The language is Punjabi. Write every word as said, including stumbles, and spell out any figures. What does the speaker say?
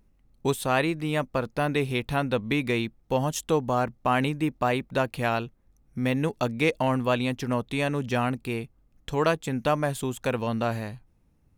ਉਸਾਰੀ ਦੀਆਂ ਪਰਤਾਂ ਦੇ ਹੇਠਾਂ ਦੱਬੀ ਗਈ ਪਹੁੰਚ ਤੋਂ ਬਾਹਰ ਪਾਣੀ ਦੀ ਪਾਈਪ ਦਾ ਖਿਆਲ ਮੈਨੂੰ ਅੱਗੇ ਆਉਣ ਵਾਲੀਆਂ ਚੁਣੌਤੀਆਂ ਨੂੰ ਜਾਣ ਕੇ ਥੋੜ੍ਹਾ ਚਿੰਤਾ ਮਹਿਸੂਸ ਕਰਵਾਉਂਦਾ ਹੈ।